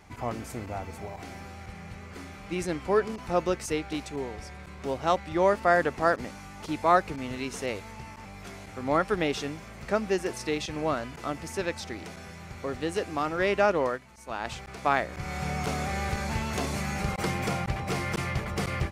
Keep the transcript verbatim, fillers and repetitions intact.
cognizant of that as well. These important public safety tools will help your fire department keep our community safe. For more information, come visit Station one on Pacific Street or visit monterey dot org slash fire.